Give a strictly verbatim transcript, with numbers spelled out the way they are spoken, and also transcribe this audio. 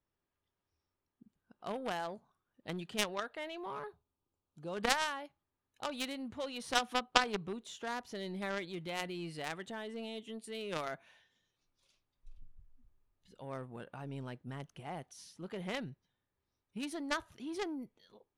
Oh, well. And you can't work anymore? Go die. Oh, you didn't pull yourself up by your bootstraps and inherit your daddy's advertising agency or... Or what, I mean, like Matt Gaetz. Look at him. He's a nothing. He's a